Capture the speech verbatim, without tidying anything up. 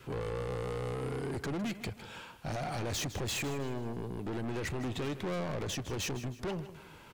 euh, économique, à, à la suppression de l'aménagement du territoire, à la suppression du plan.